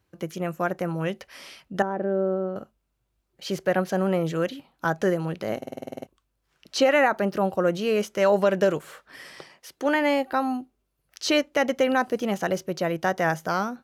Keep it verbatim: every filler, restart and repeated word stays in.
te ținem foarte mult, dar uh, și sperăm să nu ne înjuri atât de multe. Cererea pentru oncologie este over the roof. Spune-ne cam ce te-a determinat pe tine să alegi specialitatea asta